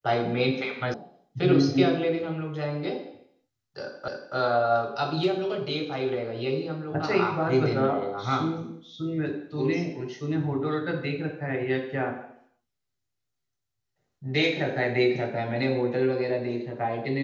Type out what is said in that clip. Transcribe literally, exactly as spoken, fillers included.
भाई main famous. फिर उसके हम्म। अगले दिन हम लोग जाएंगे। अ, अ, अब ये हम लोग का डे फाइव रहेगा, यही हम लोग का अच्छा एक बात आखिरी बता, दिन रहेगा। हाँ। सुन सुन मे- तूने पूछ। तूने होटल वोटल देख रखा है या क्या? देख रखा है, देख रखा है मैंने, होटल वगैरह देख रखा है,